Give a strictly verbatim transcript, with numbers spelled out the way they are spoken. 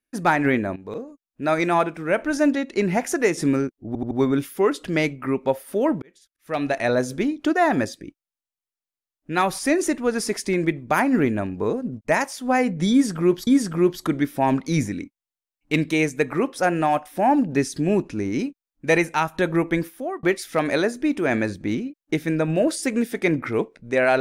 is binary number. Now in order to represent it in hexadecimal, we will first make group of four bits from the L S B to the M S B. Now since it was a sixteen bit binary number, that's why these groups, these groups could be formed easily. In case the groups are not formed this smoothly, that is after grouping four bits from L S B to M S B, if in the most significant group there are